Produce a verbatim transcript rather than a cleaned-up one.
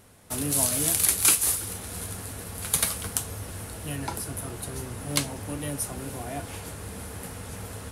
Mới gói nhé. Đây là sản phẩm trồng hoa hồng cốt đen sáu mươi gói ạ.